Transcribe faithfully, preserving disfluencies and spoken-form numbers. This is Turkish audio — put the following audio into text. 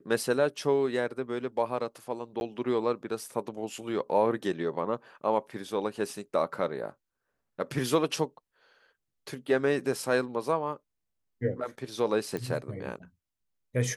Mesela çoğu yerde böyle baharatı falan dolduruyorlar. Biraz tadı bozuluyor. Ağır geliyor bana. Ama pirzola kesinlikle akar ya. Ya pirzola çok Türk yemeği de sayılmaz ama Yok. ben pirzolayı seçerdim yani. Ya